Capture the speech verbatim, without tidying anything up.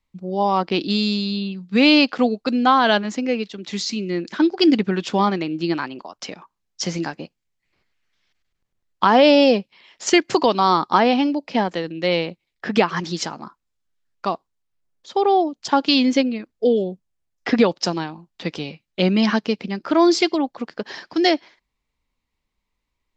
모호하게 '이 왜 그러고 끝나?'라는 생각이 좀 들 수 있는 한국인들이 별로 좋아하는 엔딩은 아닌 것 같아요. 제 생각에. 아예 슬프거나 아예 행복해야 되는데 그게 아니잖아. 그러니까 서로 자기 인생에 오 그게 없잖아요. 되게 애매하게 그냥 그런 식으로 그렇게 끝- 근데